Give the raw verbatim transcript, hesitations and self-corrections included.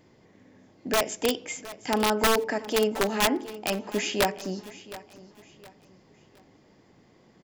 Breadsticks, Tamago Kake Gohan and Kushiyaki